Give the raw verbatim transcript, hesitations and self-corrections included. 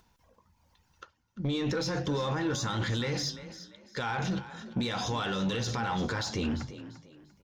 Mientras actuaba en Los Ángeles, Carl viajó a Londres para un casting.